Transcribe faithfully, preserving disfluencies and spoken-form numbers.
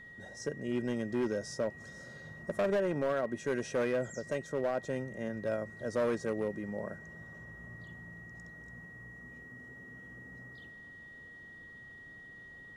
sit in the evening and do this. So if I've got any more, I'll be sure to show you. But thanks for watching, and uh, as always, there will be more.